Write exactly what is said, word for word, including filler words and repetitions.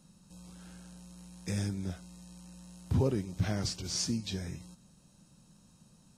in putting Pastor C J